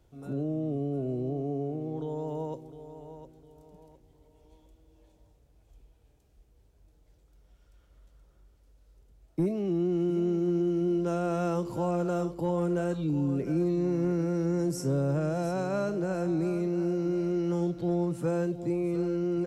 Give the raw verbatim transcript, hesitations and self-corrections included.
كورا إنا خلقنا الإنسان من نطفة